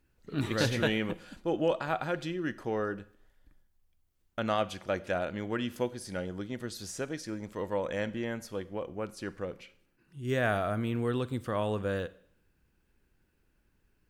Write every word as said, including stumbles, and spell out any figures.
extreme. But what, how, how do you record an object like that? I mean, what are you focusing on? Are you looking for specifics? Are you looking for overall ambience? Like, what what's your approach? Yeah, I mean, we're looking for all of it